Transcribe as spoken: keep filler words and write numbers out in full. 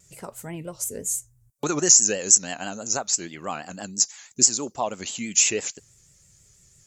make up for any losses. Well, this is it, isn't it? And that's absolutely right. And and this is all part of a huge shift